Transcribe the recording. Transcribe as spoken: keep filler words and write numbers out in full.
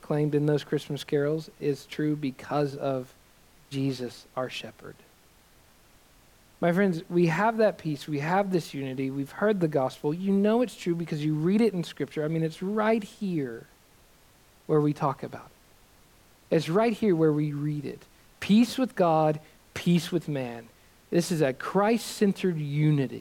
claimed in those Christmas carols is true because of Jesus, our shepherd. My friends, we have that peace. We have this unity. We've heard the gospel. You know it's true because you read it in Scripture. I mean, it's right here where we talk about it. It's right here where we read it. Peace with God, peace with man. This is a Christ-centered unity.